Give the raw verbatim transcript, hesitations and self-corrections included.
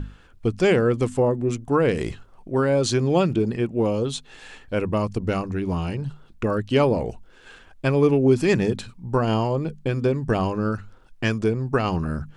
But there the fog was gray, whereas in London it was, at about the boundary line, dark yellow, and a little within it brown, and then browner, and then browner,